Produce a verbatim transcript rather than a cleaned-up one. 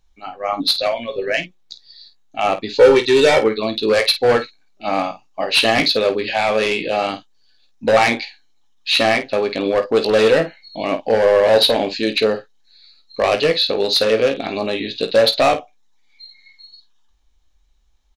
not around the stone or the ring. Uh, before we do that, we're going to export uh, our shank so that we have a uh, blank shank that we can work with later, or, or also on future projects. So we'll save it. I'm going to use the desktop.